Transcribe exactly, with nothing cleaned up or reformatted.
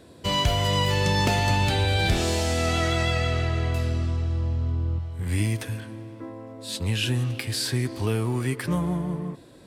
Вітер сніжинки сипле у вікно.